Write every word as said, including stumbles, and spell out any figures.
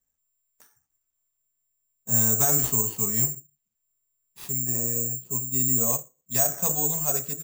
Ee, ben bir soru sorayım. Şimdi soru geliyor. Yer kabuğunun hareketi